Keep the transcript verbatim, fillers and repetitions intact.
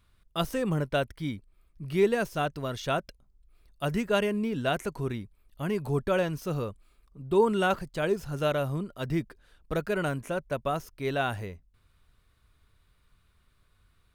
असे म्हणतात की, गेल्या सात वर्षांत अधिकाऱ्यांनी लाचखोरी आणि घोटाळ्यांसह दोन लाख चाळीस हजाराहून अधिक प्रकरणांचा तपास केला आहे.